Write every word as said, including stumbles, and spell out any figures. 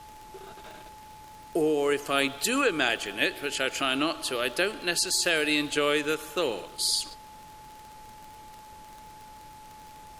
Or if I do imagine it, which I try not to, I don't necessarily enjoy the thoughts.